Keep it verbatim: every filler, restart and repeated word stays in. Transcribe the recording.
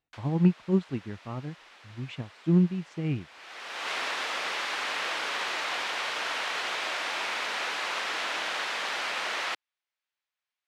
Follow me closely, dear father, and we shall soon be saved.